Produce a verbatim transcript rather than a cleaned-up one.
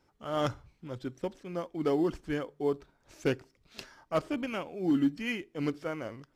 а, значит, собственно, удовольствие от секса. Особенно у людей эмоциональных.